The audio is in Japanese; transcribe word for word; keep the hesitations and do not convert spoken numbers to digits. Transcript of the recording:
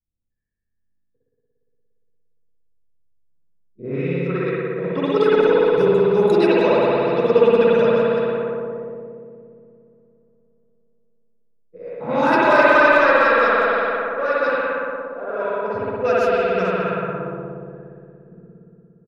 ええ、それ、男でも、ど毒でも怖いですか？男の人でも怖いですか？それ。え、怖い怖い怖い怖い怖い怖い。怖い怖い。あの、おしっこはしに行きますから。うん。